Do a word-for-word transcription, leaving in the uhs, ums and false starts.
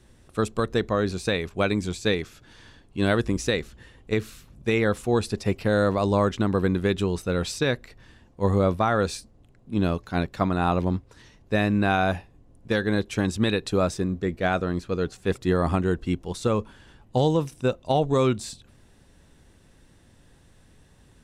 First birthday parties are safe. Weddings are safe. You know, everything's safe. If they are forced to take care of a large number of individuals that are sick or who have virus, you know, kind of coming out of them, then uh, they're going to transmit it to us in big gatherings, whether it's fifty or one hundred people. So all of the, all roads